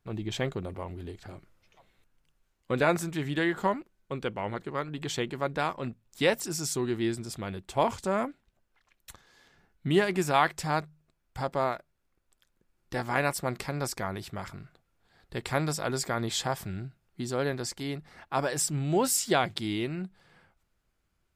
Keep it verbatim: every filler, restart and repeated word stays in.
und die Geschenke unter den Baum gelegt haben. Und dann sind wir wiedergekommen und der Baum hat gebrannt und die Geschenke waren da. Und jetzt ist es so gewesen, dass meine Tochter mir gesagt hat, Papa, der Weihnachtsmann kann das gar nicht machen. Der kann das alles gar nicht schaffen. Wie soll denn das gehen? Aber es muss ja gehen,